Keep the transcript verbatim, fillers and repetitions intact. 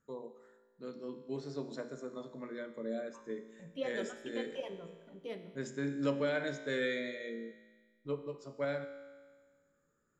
o los, los buses o busetas, no sé cómo le llaman en Corea, este, Entiendo, no, sí te este, entiendo, entiendo. este, lo puedan, este, lo, lo- se puedan